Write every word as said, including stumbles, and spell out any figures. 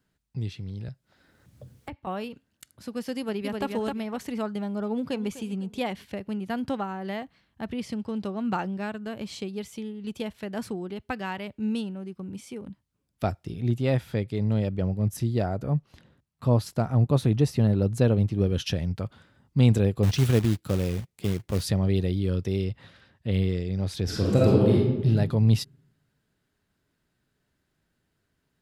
diecimila. E poi su questo tipo di piattaforme, tipo di piattaforme i vostri soldi vengono comunque investiti in E T F, quindi tanto vale aprirsi un conto con Vanguard e scegliersi l'E T F da soli e pagare meno di commissione. Infatti l'E T F che noi abbiamo consigliato costa, ha un costo di gestione dello zero virgola ventidue per cento, mentre con cifre piccole che possiamo avere io, te e i nostri ascoltatori, la commissione